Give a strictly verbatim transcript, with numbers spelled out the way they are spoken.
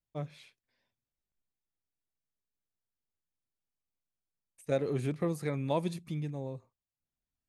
Acho. Sério, eu juro pra você, cara, nove de ping na LoL.